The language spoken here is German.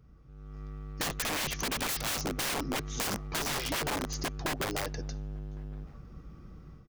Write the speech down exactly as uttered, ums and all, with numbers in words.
Natürlich wurde die Straßenbahn mit Passagieren ins Depot geleitet.